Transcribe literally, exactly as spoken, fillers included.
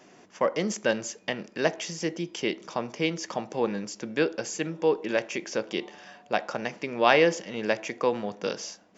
For instance, an electricity kit contains components to build a simple electric circuit, like connecting wires and electrical motors.